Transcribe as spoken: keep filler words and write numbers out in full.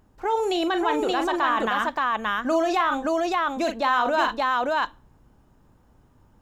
พรุ่งนี้มันวันหยุดราชการนะรู้หรือยังรู้หรือยังหยุดยาวด้วยหยุดยาวด้วย